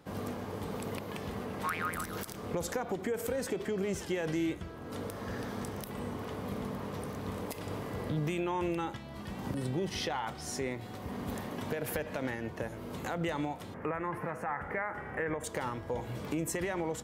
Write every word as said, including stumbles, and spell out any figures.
Lo scappo più è fresco e più rischia di, di non sgusciarsi perfettamente. Abbiamo la nostra sacca e lo scampo. Inseriamo lo